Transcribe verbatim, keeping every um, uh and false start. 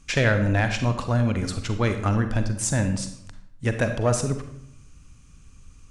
share in the national calamities which await unrepented sins, yet that blessed